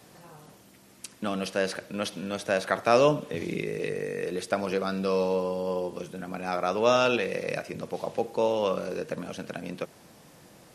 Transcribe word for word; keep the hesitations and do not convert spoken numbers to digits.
No, no está, no, no está descartado. Eh, le estamos llevando pues, de una manera gradual, eh, haciendo poco a poco eh, determinados entrenamientos.